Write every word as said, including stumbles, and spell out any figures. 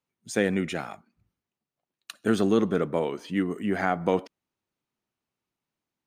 say a new job. There's a little bit of both. You you have both